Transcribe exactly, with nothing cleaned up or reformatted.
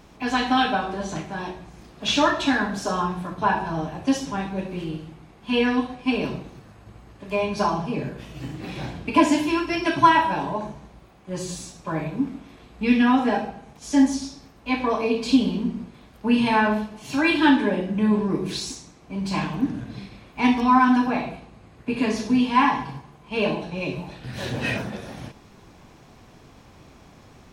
As I thought about this, I thought a short-term song for Platteville at this point would be Hail, Hail, the gang's all here. Because if you've been to Platteville this spring, you know that since April eighteenth, we have three hundred new roofs in town, and more on the way, because we had Hail, Hail.